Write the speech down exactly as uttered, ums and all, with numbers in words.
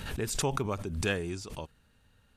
Let's talk about the days of